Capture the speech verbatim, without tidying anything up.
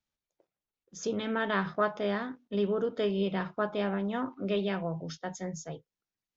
Zinemara joatea liburutegira joatea baino gehiago gustatzen zait.